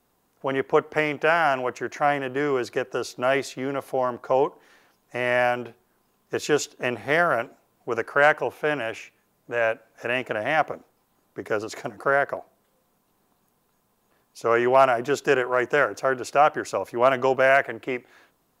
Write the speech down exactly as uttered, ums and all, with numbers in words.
when you put paint on, what you're trying to do is get this nice uniform coat, and it's just inherent with a crackle finish that it ain't going to happen because it's going to crackle. So you want to, I just did it right there. It's hard to stop yourself. You want to go back and keep